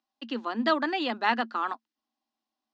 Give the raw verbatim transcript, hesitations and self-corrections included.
இன்னைக்கு வந்த உடனே என் பேக காணோம்.